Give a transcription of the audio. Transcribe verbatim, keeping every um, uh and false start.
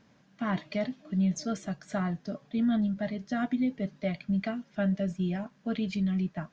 Parker, con il suo sax alto, rimane impareggiabile per tecnica, fantasia, originalità.